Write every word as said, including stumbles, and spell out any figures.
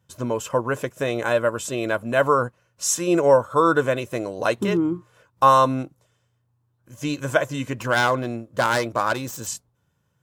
It's the most horrific thing I have ever seen. I've never seen or heard of anything like it. Mm-hmm. Um, the the fact that you could drown in dying bodies is